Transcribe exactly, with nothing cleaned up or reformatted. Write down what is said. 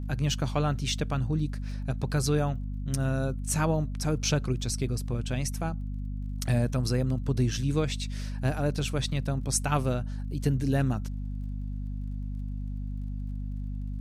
Agnieszka Holland i Szczepan Hulik pokazują całą, cały przekrój czeskiego społeczeństwa, tą wzajemną podejrzliwość, ale też właśnie tę postawę i ten dylemat